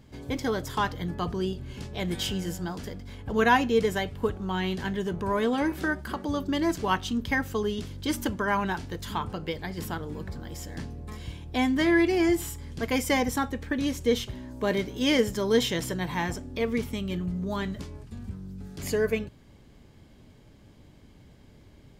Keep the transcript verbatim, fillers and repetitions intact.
until it's hot and bubbly and the cheese is melted. And what I did is I put mine under the broiler for a couple of minutes, watching carefully just to brown up the top a bit. I just thought it looked nicer. And there it is. Like I said, it's not the prettiest dish, but it is delicious, and it has everything in one serving.